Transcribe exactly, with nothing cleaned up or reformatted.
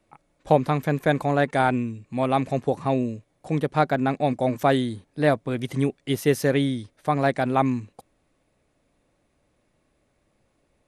พร้อมทั้งแฟนๆของรายการหมอลำของพวกเฮาคงจะพากันนั่งอ้อมกองไฟแล้วเปิดวิทยุเอเซเซรีฟังรายการลำ